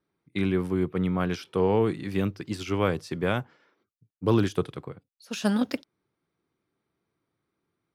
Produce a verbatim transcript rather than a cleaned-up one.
Или вы понимали, что ивент изживает себя? Было ли что-то такое? Слушай, ну таки